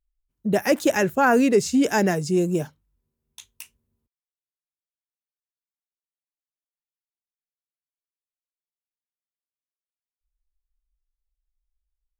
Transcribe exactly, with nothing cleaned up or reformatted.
da ake alfahari da shi a Najeriya.